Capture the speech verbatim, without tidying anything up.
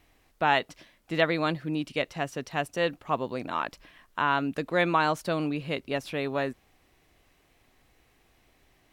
But did everyone who need to get tested tested? Probably not. Um, the grim milestone we hit yesterday was